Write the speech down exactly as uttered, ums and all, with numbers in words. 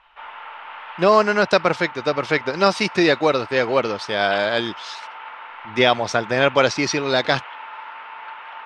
No, no, no, está perfecto, está perfecto. No, sí, estoy de acuerdo, estoy de acuerdo. O sea, al- digamos, al tener, por así decirlo, la casta